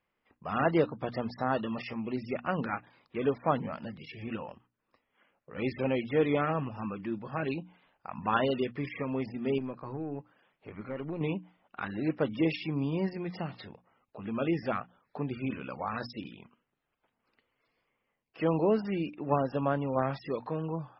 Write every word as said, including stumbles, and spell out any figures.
baada ya kupata msaada wa mashambulizi ya anga yaliyofanywa na jeshi hilo. Rais wa Nigeria Muhammadu Buhari, ambaye aliapishwa mwezi Mei mwaka huu, hivi karibuni alilipa jeshi miezi mitatu kulimaliza kundi hilo la waasi. Kiongozi wa zamani wa waasi wa Kongo